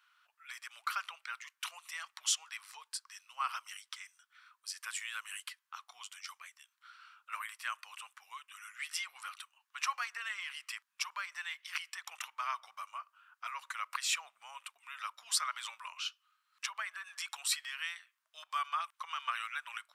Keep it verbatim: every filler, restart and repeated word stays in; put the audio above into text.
les démocrates ont perdu trente et un pour cent des votes des Noirs américaines aux États-Unis d'Amérique à cause de Joe Biden. Alors il était important pour eux de le lui dire ouvertement. Mais Joe Biden est irrité. Joe Biden est irrité contre Barack Obama alors que la pression augmente au milieu de la course à la Maison-Blanche. Joe Biden dit considérer Obama comme un marionnette dans les